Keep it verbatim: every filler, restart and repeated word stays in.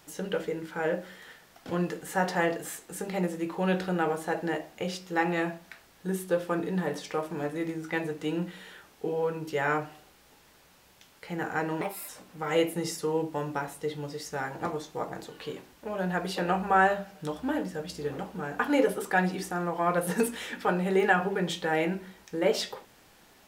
Zimt auf jeden Fall. Und es hat halt, es sind keine Silikone drin, aber es hat eine echt lange Liste von Inhaltsstoffen, also hier dieses ganze Ding. Und ja, keine Ahnung, es war jetzt nicht so bombastisch, muss ich sagen, aber es war ganz okay. Oh, dann habe ich ja nochmal, nochmal, wieso habe ich die denn nochmal? Ach nee, das ist gar nicht Yves Saint Laurent, das ist von Helena Rubinstein, Lech